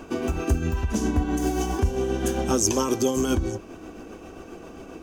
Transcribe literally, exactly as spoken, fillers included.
از مردم